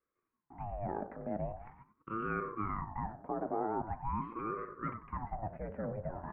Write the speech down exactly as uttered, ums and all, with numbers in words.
Part of our obligation, when it comes to the future, we don't